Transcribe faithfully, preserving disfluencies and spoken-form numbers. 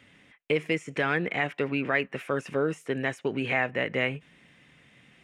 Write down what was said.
If it's done after we write the first verse, then that's what we have that day.